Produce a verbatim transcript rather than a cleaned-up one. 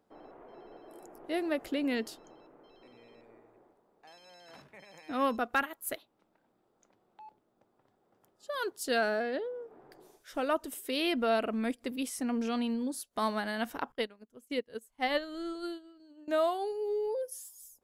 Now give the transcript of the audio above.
Irgendwer klingelt. Oh, Paparazzi. Chantal. Charlotte Feber möchte wissen, ob Johnny Nussbaum an einer Verabredung interessiert ist. Hell knows.